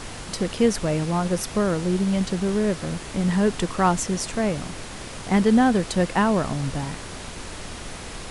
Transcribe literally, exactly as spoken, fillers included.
took his way along a spur leading into the river in hope to cross his trail, and another took our own back.